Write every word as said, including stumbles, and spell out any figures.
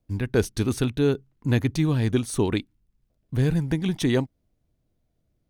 എന്റെ test result negative ആയതിൽ sorry. വേറെ എന്തെങ്കിലും ചെയ്യാൻ